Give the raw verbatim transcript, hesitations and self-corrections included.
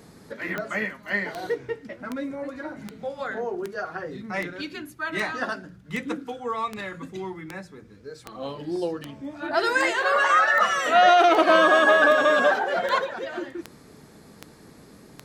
Bam, bam, bam. How many more we got? Four. Four, we got, hey. You can, hey, you can spread yeah. it out. Get the four on there before we mess with it. This one. Oh, Lordy. Other way, other way, other way! Oh.